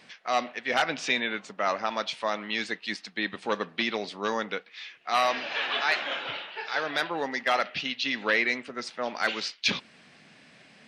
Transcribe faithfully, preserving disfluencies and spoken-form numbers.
Um, if you haven't seen it, it's about how much fun music used to be before the Beatles ruined it. Um, I, I remember when we got a P G rating for this film, I was... T-